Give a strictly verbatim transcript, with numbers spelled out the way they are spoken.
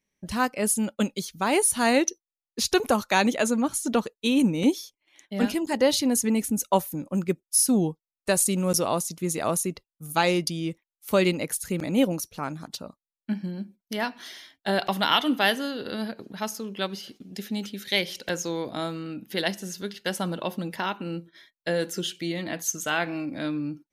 Tagessen und ich weiß halt, stimmt doch gar nicht, also machst du doch eh nicht. Ja. Und Kim Kardashian ist wenigstens offen und gibt zu, dass sie nur so aussieht, wie sie aussieht, weil die voll den extremen Ernährungsplan hatte. Mhm. Ja, äh, auf eine Art und Weise äh, hast du, glaube ich, definitiv recht. Also ähm, vielleicht ist es wirklich besser, mit offenen Karten äh, zu spielen, als zu sagen, ähm,